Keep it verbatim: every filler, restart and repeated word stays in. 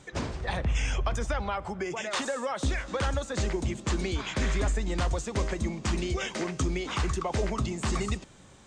I just said Markube, she the rush, but I know say she go give to me. If you are saying I was a weapon you to me, to me, into Bako Hoodin,